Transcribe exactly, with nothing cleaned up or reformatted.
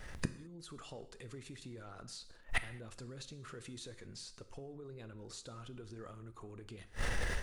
The mules would halt every fifty yards, and after resting for a few seconds, the poor willing animals started of their own accord again.